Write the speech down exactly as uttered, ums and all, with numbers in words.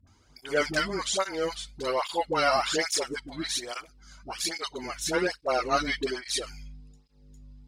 Durante algunos años trabajó para agencias de publicidad, haciendo comerciales para radio y televisión.